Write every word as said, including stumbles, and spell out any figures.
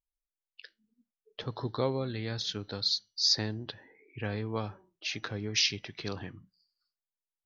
Tokugawa Ieyasu thus sent Hiraiwa Chikayoshi to kill him.